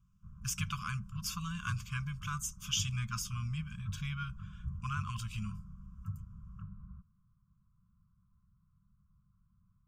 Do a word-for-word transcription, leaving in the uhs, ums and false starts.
Es gibt auch einen Bootsverleih, einen Campingplatz, verschiedene Gastronomiebetriebe und ein Autokino.